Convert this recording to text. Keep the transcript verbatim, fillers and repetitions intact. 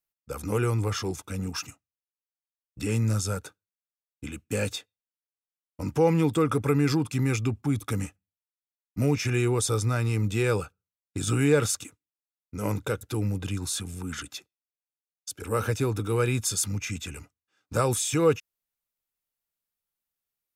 Давно ли он вошел в конюшню? День назад? Или пять? Он помнил только промежутки между пытками. Мучили его сознанием дела, изуверски, но он как-то умудрился выжить. Сперва хотел договориться с мучителем. Дал все,